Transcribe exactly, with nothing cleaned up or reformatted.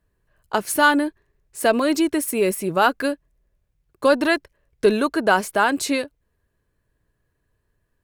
افسانہٕ، سمٲجی تہٕ سیٲسی واقعہٕ، قۄدرت تہٕ لوٗکہٕ داستان چھِ۔